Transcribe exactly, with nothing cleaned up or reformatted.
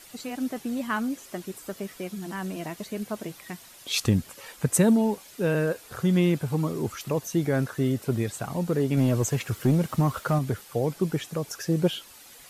den Schirm dabei haben, dann gibt es da vielleicht irgendwann auch mehr Regenschirmfabriken. Stimmt. Erzähl mal äh, ein bisschen mehr, bevor wir auf Strotz eingehen, ein bisschen zu dir selber. Irgendwie, was hast du früher gemacht, bevor du bei Strotz warst?